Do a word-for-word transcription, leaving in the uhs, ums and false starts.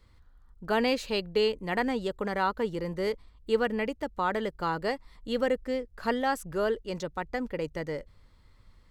கணேஷ் ஹெக்டே நடன இயக்குனராக இருந்து இவர் நடித்த பாடலுக்காக இவருக்கு 'கல்லாஸ் கேர்ள்' என்ற பட்டம் கிடைத்தது.